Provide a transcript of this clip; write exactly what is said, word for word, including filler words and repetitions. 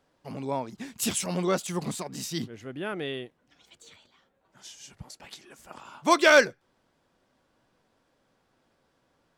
Sur mon doigt, Henri. Tire sur mon doigt si tu veux qu'on sorte d'ici. Je veux bien, mais... Il va tirer là. Non, je, je pense pas qu'il le fera. Vos gueules!